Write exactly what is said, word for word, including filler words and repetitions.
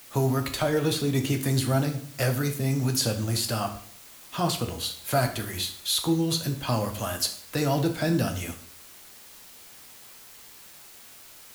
who work tirelessly to keep things running, everything would suddenly stop. Hospitals, factories, schools, and power plants, they all depend on you.